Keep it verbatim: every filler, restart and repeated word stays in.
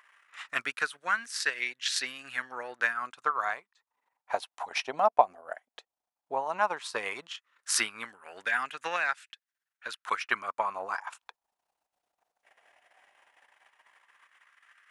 And because one sage, seeing him roll down to the right, has pushed him up on the right, while another sage, seeing him roll down to the left, has pushed him up on the left.